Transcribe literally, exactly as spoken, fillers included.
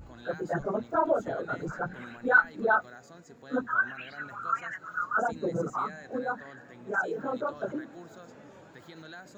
con lazos, con instituciones, con humanidad y con el corazón se pueden formar grandes cosas sin necesidad de tener todos los tecnicismos y todos los recursos, tejiendo lazos.